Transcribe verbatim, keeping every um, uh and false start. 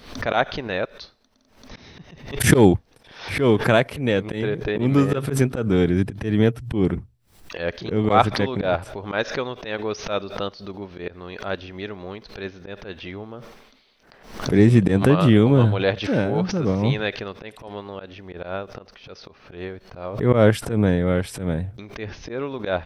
Craque Neto. Show. Show, Craque Neto, hein? Um dos apresentadores, entretenimento puro. É aqui em eu quarto lugar. Por mais que eu não tenha gostado tanto do governo, admiro muito Presidenta Dilma. Presidenta uma, Dilma. Uma mulher de é, força, tá assim, né? Que não tem como não admirar, tanto que já sofreu e tal. Eu acho também, eu acho também. Em terceiro lugar,